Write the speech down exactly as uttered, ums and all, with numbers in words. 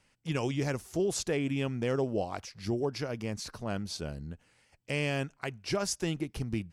you know, you had a full stadium there to watch, Georgia against Clemson. And I just think it can be